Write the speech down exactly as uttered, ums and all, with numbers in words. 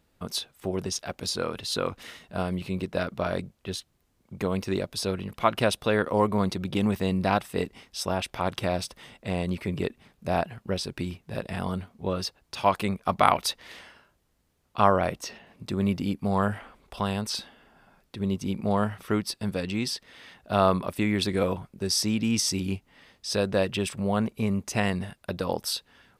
notes for this episode. So um, you can get that by just going to the episode in your podcast player or going to beginwithin.fit slash podcast, and you can get that recipe that Alan was talking about. All right. Do we need to eat more plants? Do we need to eat more fruits and veggies? Um, a few years ago, the C D C said that just one in ten adults